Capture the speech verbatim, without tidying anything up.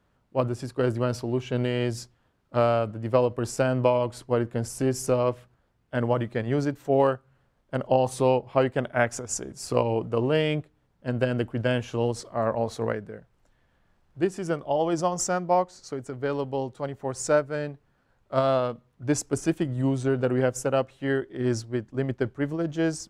what the Cisco S D WAN solution is, uh, the developer sandbox, what it consists of, and what you can use it for, and also how you can access it. So the link and then the credentials are also right there. This is an always-on sandbox, so it's available twenty-four seven. Uh, this specific user that we have set up here is with limited privileges,